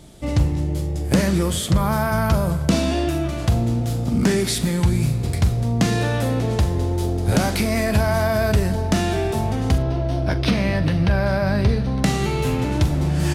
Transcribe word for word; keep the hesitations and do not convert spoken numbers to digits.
And your smile makes me weak. I can't hide it, I can't deny it.